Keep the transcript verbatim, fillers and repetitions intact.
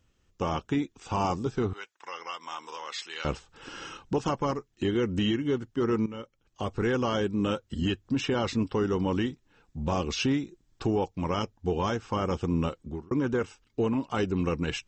Daqi fazla söhbet programmamyza başlaýar. Bu sapar eger diri gezip görünne aprel aýynda yetmiş ýaşyny toýlamaly Bagşy Tuwak Murat Bugay farasyny gurrun eder. Onun aýdymlaryny eşit.